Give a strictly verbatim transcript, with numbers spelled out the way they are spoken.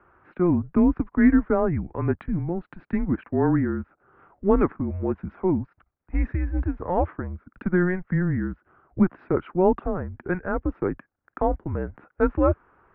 Stones those of greater value on the two most distinguished warriors, one of whom was his host. He seasoned his offerings to their inferiors with such well-timed and apposite compliments as left